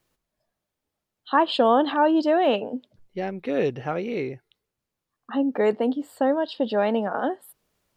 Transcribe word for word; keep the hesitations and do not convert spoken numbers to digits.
Hi, Sean. How are you doing? Yeah, I'm good. How are you? I'm good. Thank you so much for joining us.